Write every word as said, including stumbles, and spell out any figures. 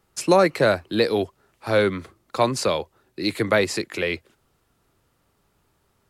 It's like a little home console that you can basically